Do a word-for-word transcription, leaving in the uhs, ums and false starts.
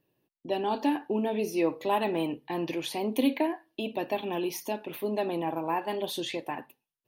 Denota una visió clarament androcèntrica i paternalista profundament arrelada en la societat.